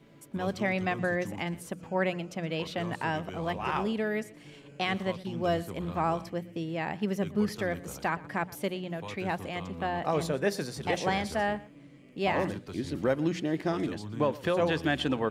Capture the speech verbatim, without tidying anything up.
military members and supporting intimidation of elected wow. leaders, and that he was involved with the, uh, he was a booster of the Stop Cop City, you know, Treehouse Antifa. Oh, so this is a seditionist. Atlanta. Yeah. Oh, he's a revolutionary communist. Well, Phil so, just mentioned the word